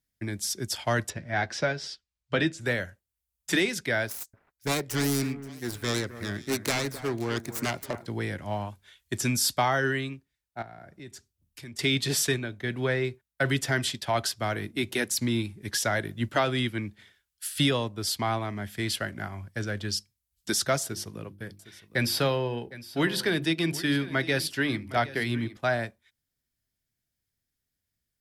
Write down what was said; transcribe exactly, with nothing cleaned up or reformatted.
and it's it's hard to access, but it's there. Today's guest, that dream is very apparent. It guides her work. It's not tucked away at all. It's inspiring. Uh, it's contagious in a good way. Every time she talks about it, it gets me excited. You probably even feel the smile on my face right now as I just discuss this a little bit. And so, and so we're just going to dig into my guest's dream, Doctor Amy Platt.